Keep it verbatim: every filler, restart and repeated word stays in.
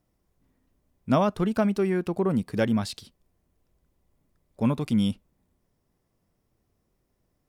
名は鳥上というところに下りましき。この時に